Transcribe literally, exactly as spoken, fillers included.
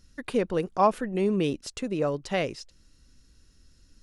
Kipling offered new meats to the old taste.